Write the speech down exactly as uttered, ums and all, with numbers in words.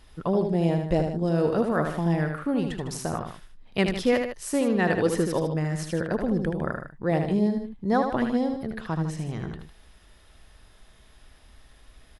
An old man bent low over a fire, crooning to himself. And Kit, seeing that it was his old master, opened the door, ran in, knelt by him, and caught his hand.